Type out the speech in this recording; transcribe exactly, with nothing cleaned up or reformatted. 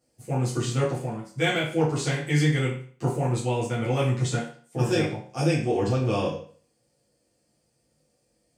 performance versus their performance. Them at four percent isn't going to perform as well as them at eleven percent, for I example. Think, I think what we're talking about